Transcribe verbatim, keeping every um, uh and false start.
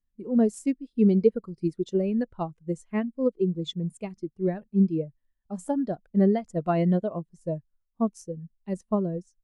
the almost superhuman difficulties which lay in the path of this handful of Englishmen scattered throughout India are summed up in a letter by another officer, Hodson, as follows.